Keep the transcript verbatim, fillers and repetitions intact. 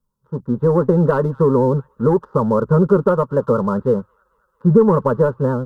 चुकीचे वटेन गाडी चलोवन लोक समर्थन करतात आपल्या कर्माचें. कितें म्हणपाचें असल्याक?